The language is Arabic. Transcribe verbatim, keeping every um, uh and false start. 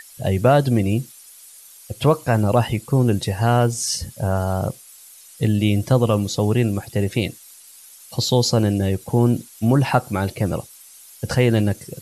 ايباد ميني اتوقع انه راح يكون الجهاز آه اللي ينتظر المصورين المحترفين، خصوصا انه يكون ملحق مع الكاميرا. تخيل انك